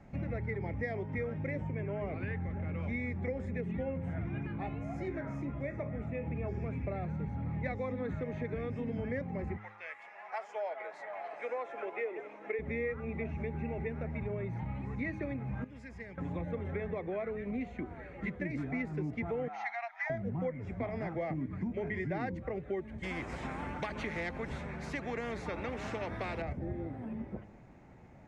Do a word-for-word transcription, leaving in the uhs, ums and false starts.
Daquele martelo tem um preço menor, que trouxe descontos acima de cinquenta por cento em algumas praças. E agora nós estamos chegando no momento mais importante, as obras. Porque o nosso modelo prevê um investimento de noventa bilhões. E esse é um dos exemplos. Nós estamos vendo agora o início de três pistas que vão chegar até o Porto de Paranaguá. Mobilidade para um porto que bate recordes, segurança não só para o